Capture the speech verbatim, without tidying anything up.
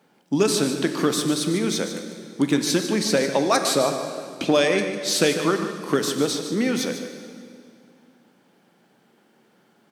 Listen to Christmas music. We can simply say, Alexa, play sacred Christmas music.